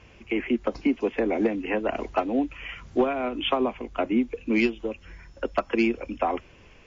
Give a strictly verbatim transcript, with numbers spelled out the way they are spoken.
كيفية تخطيط وسائل الإعلام لهذا القانون، وإن شاء الله في القريب أنه يصدر التقرير متاع